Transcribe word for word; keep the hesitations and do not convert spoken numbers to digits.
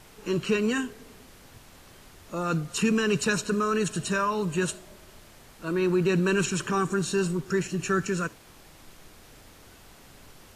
in Kenya. Uh, too many testimonies to tell. Just, I mean, we did ministers' conferences, we preached in churches. I